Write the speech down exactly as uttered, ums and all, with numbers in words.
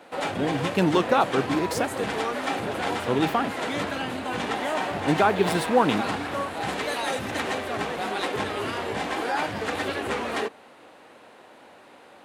then he can look up or be accepted. Totally fine. And God gives this warning.